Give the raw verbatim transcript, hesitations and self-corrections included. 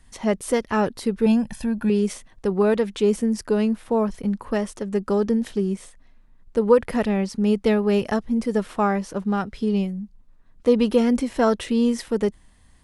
had set out to bring through Greece the word of Jason's going forth in quest of the golden fleece, the woodcutters made their way up into the forests of Mount Pelion. They began to fell trees for the